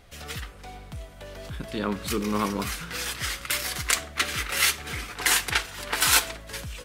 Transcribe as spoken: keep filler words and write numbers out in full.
Vediamo solo una mano.